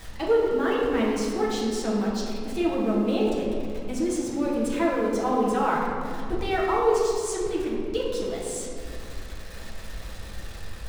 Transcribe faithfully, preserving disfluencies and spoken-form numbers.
I wouldn't mind my misfortunes so much if they were romantic, as Missus Morgan's heroines always are, but they are always just simply ridiculous.